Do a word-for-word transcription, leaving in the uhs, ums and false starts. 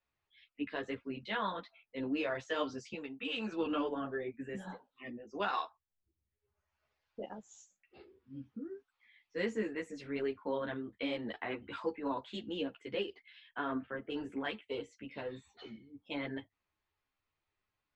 Because if we don't, then we ourselves as human beings will no longer exist no. in time as well. Yes. Mm-hmm. So this is this is really cool, and I'm and I hope you all keep me up to date um, for things like this, because you can